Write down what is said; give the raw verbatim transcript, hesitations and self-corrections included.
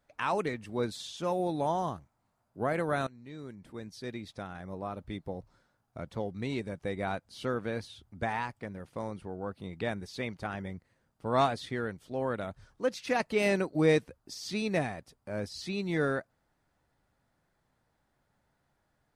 outage was so long. Right around noon, Twin Cities time, a lot of people uh, told me that they got service back and their phones were working again. The same timing for us here in Florida. Let's check in with C net, a senior